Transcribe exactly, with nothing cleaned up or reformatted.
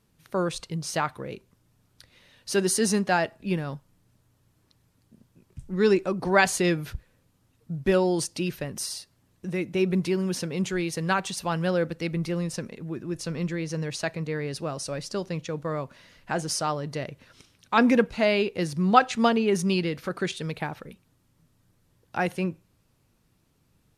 first in sack rate. So this isn't that, you know, really aggressive Bills defense. They, they've been dealing with some injuries, and not just Von Miller, but they've been dealing some, with, with some injuries in their secondary as well. So I still think Joe Burrow has a solid day. I'm going to pay as much money as needed for Christian McCaffrey. I think